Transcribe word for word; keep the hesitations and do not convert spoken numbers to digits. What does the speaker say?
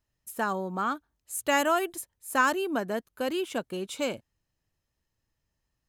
કિસ્સાઓમાં સ્ટેરોઇડ્સ સારી મદદ કરી શકે છે.